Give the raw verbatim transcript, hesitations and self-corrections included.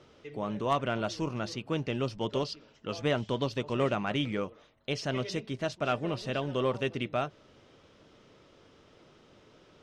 Cuando abran las urnas y cuenten los votos, los vean todos de color amarillo. Esa noche quizás para algunos será un dolor de tripa,